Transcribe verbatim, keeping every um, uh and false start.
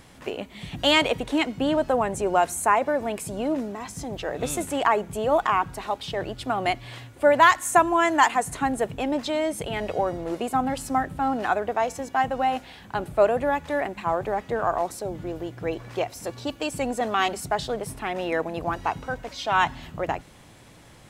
And if you can't be with the ones you love, Cyber links you Messenger. This mm. is the ideal app to help share each moment. For that someone that has tons of images and or movies on their smartphone and other devices, by the way, um, Photo Director and Power Director are also really great gifts. So keep these things in mind, especially this time of year when you want that perfect shot or that